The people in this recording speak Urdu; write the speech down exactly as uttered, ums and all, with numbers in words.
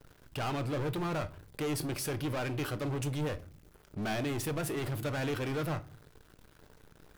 کیا مطلب ہے تمہارا کہ اس مکسر کی وارنٹی ختم ہو چکی ہے؟ میں نے اسے بس ایک ہفتہ پہلے خریدا تھا.